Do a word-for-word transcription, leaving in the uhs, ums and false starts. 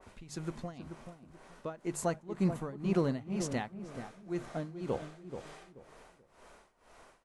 piece of the plane. But it's like looking for a needle in a haystack with a needle.